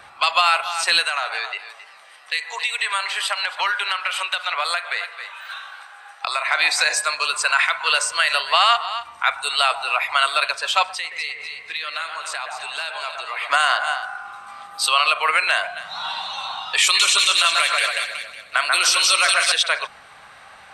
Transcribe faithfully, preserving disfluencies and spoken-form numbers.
বাবার ছেলে দাঁড়াবে ওই দিন। কোটি কোটি মানুষের সামনে বল্টু নামটা শুনতে আপনার ভালো লাগবে? আল্লাহর হাবিব সাল্লাল্লাহু আলাইহি ওয়াসাল্লাম বলেছেন, আহাব্বুল আসমা ইলাল্লাহ আব্দুল্লাহ আব্দুর রহমান। আল্লাহর কাছে সবচেয়ে প্রিয় নাম হচ্ছে আব্দুল্লাহ এবং আব্দুর রহমান। সুবহানাল্লাহ পড়বেন না? সুন্দর সুন্দর নাম রাখবেন, নামগুলো সুন্দর রাখার চেষ্টা করুন।